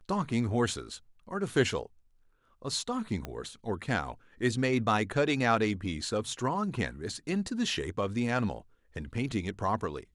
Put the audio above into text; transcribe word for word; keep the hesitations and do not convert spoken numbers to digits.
Stalking horses, artificial. A stalking horse or cow is made by cutting out a piece of strong canvas into the shape of the animal and painting it properly.